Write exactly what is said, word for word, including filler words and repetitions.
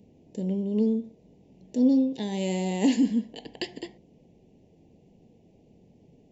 Dun-dun-dun-dun. Dun-dun. Ah, yeah.